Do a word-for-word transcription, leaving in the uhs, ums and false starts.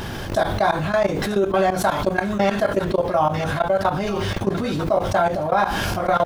จัดการให้คือแมลงสาบตัวนั้นแม้จะเป็นตัวปลอมเนี่ยครับแล้วทำให้คุณผู้หญิงตกใจแต่ว่าเรา